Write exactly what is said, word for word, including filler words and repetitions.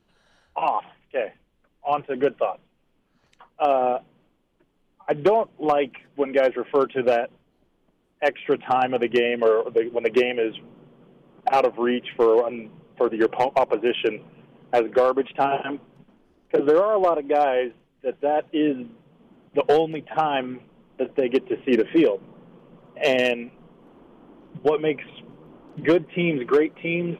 Ah, okay. On to good thoughts. Uh, I don't like when guys refer to that extra time of the game or the, when the game is out of reach for for the, your opposition as garbage time, because there are a lot of guys that that is the only time that they get to see the field. And what makes good teams great teams